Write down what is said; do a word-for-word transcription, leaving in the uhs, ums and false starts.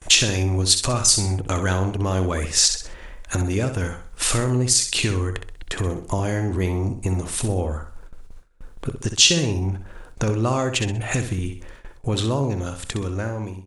chain was fastened around my waist, and the other firmly secured to an iron ring in the floor. But the chain, though large and heavy, was long enough to allow me